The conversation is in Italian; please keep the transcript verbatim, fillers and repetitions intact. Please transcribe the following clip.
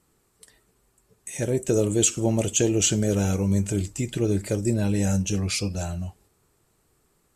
È retta dal vescovo Marcello Semeraro mentre il titolo è del cardinale Angelo Sodano.